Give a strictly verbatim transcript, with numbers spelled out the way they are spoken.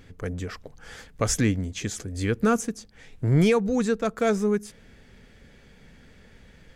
поддержку. Последние числа девятнадцать не будет оказывать